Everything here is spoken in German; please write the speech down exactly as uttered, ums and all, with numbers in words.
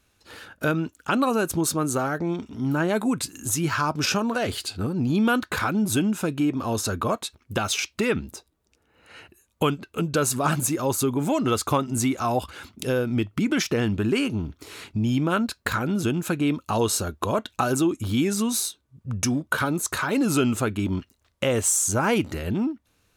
Ähm, andererseits muss man sagen, naja gut, sie haben schon recht. Ne? Niemand kann Sünden vergeben außer Gott. Das stimmt. Und, und das waren sie auch so gewohnt. Und das konnten sie auch äh, mit Bibelstellen belegen. Niemand kann Sünden vergeben außer Gott. Also Jesus, du kannst keine Sünden vergeben. Es sei denn,